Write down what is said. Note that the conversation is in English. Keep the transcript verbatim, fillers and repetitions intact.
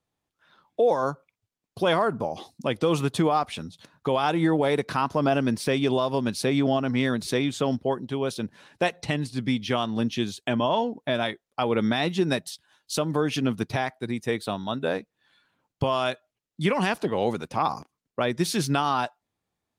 or play hardball. Like, those are the two options. Go out of your way to compliment him and say you love him and say you want him here and say you're so important to us. And that tends to be John Lynch's M O. And I, I would imagine that's some version of the tack that he takes on Monday. But you don't have to go over the top, right? This is not